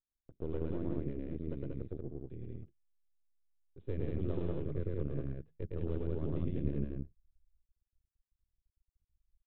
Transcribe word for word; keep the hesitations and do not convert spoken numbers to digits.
Mistä puhuttiin. Sen sillä olivat kertoneet, että olet vanhinen.